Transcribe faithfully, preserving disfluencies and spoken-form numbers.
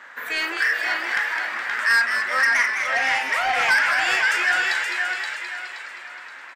I'm gonna end the video.